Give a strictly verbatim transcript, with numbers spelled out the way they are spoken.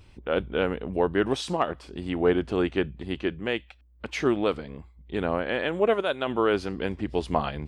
I, I mean, Warbeard was smart. He waited till he could he could make a true living, you know, and, and whatever that number is in, in people's mind.